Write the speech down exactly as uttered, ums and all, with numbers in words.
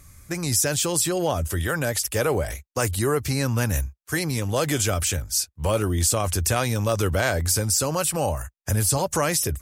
Essentials you'll want for your next getaway, like European linen, premium luggage options, buttery soft Italian leather bags, and so much more. And it's all priced at